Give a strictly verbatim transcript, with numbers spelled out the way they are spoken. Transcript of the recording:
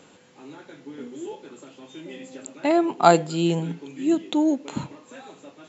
эм один ютуб